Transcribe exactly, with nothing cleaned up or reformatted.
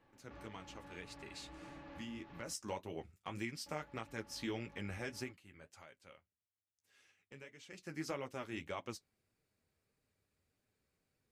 Tippgemeinschaft richtig, wie Westlotto am Dienstag nach der Ziehung in Helsinki mitteilte. In der Geschichte dieser Lotterie gab es